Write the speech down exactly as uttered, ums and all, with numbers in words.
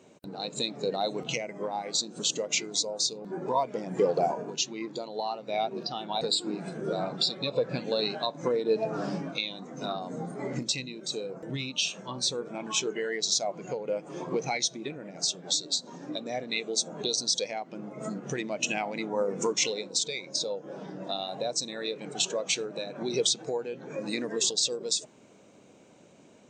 And I think that I would categorize infrastructure as also broadband build-out, which we've done a lot of that. At the time I was, we've uh, significantly upgraded and um, continued to reach unserved and underserved areas of South Dakota with high-speed internet services. And that enables business to happen from pretty much now anywhere virtually in the state. So uh, that's an area of infrastructure that we have supported, the universal service.